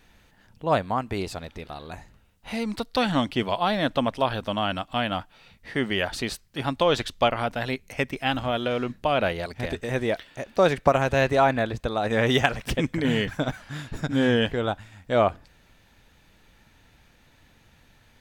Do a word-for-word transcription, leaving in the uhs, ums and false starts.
Loimaan Bisoni tilalle. Hei, mutta toihan on kiva. Aineettomat lahjat on aina, aina hyviä. Siis ihan toiseksi parhaita, eli heti N H L-löylyn paidan jälkeen. Heti, heti, toiseksi parhaita heti aineellisten lahjojen jälkeen. niin. niin. Kyllä, joo.